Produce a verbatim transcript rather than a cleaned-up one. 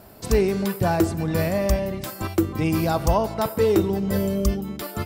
Mostrei muitas mulheres, dei a volta pelo mundo.